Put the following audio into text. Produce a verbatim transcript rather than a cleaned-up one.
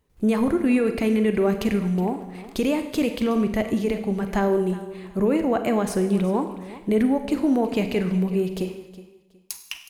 Nyahururu yũĩkaine nĩ ũndũ wa kĩrurumo kĩrĩa kĩrĩ kilomita igĩrĩ kuma taũni. Rũĩ rwa Ewasonyiro nĩruo kĩhumo kĩa kĩrurumo gĩkĩ.